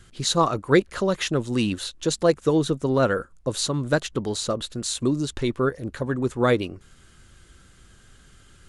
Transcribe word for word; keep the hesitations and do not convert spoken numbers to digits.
He saw a great collection of leaves, just like those of the letter, of some vegetable substance smooth as paper and covered with writing.